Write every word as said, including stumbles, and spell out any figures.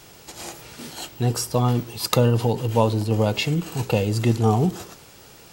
Next time, it's careful about the direction. Okay, it's good now.